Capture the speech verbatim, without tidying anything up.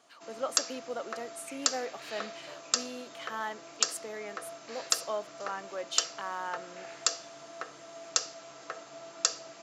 With lots of people that we don't see very often, we can experience lots of language um,